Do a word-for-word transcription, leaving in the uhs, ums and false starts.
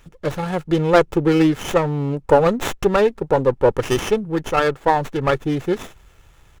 as I have been led to believe, some comments to make upon the proposition which I advanced in my thesis.